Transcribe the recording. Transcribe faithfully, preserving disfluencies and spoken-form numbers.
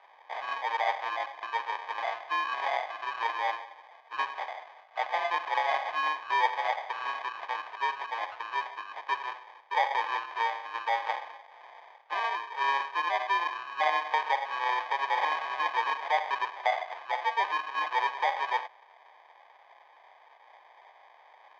integrasi sebagai integrasi via di bagian listrik. Akan integrasi dua kelas permisi dikontrol di kelas permisi bisnis ya sebenarnya di bagian. Ini sebenarnya yang terjadi terjadi ini dari satu depan. Jadi posisinya dari satu depan.